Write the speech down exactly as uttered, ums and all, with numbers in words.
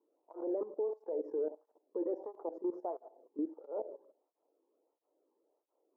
On the lamppost lies a pedestrian crossing sign with a